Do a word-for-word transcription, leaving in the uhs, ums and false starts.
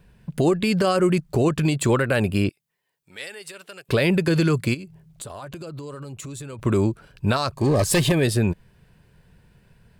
పోటీదారుడి కోటుని చూడటానికి మేనేజర్ తన క్లయింట్ గదిలోకి చాటుగా దూరడం చూసినప్పుడు నాకు అసహ్యమేసింది.